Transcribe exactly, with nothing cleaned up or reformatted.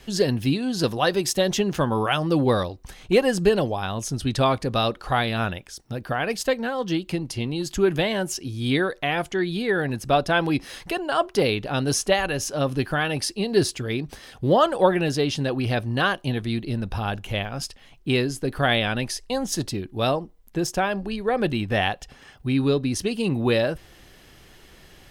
and views of life extension from around the world. It has been a while since we talked about cryonics. But cryonics technology continues to advance year after year, and it's about time we get an update on the status of the cryonics industry. One organization that we have not interviewed in the podcast is the Cryonics Institute. Well, this time we remedy that. We will be speaking with